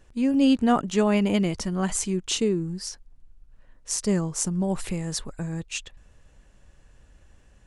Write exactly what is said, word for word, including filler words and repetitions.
You need not join in it unless you choose. Still some more fears were urged.